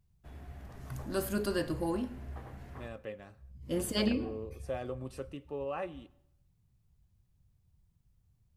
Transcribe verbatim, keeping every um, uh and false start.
los frutos de tu hobby. Me da pena. ¿En serio? Lo- o sea, lo mucho tipo, ay,